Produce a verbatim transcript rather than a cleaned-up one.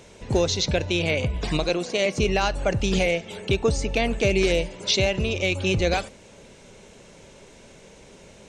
कोशिश करती है, मगर उसे ऐसी लात पड़ती है कि कुछ सेकंड के लिए शेरनी एक ही जगह